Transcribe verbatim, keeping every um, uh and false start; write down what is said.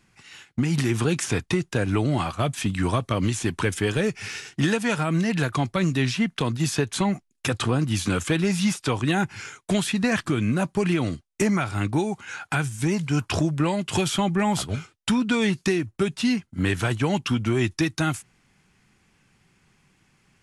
Mais il est vrai que cet étalon arabe figura parmi ses préférés. Il l'avait ramené de la campagne d'Égypte en dix-sept cent quatre-vingt-dix-neuf. Et les historiens considèrent que Napoléon et Marengo avaient de troublantes ressemblances. Ah bon ? Tous deux étaient petits, mais vaillants, tous deux étaient un